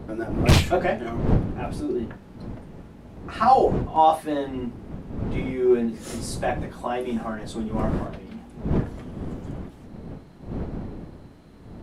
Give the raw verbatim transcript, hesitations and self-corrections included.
on that much. Okay. You know? Absolutely. How often do you inspect the climbing harness when you are climbing?